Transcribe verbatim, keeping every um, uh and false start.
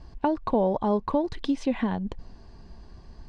I'll call, I'll call to kiss your hand.